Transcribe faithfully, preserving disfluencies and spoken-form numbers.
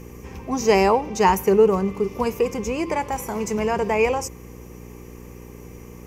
Um gel de ácido hialurônico com efeito de hidratação e de melhora da elasticidade.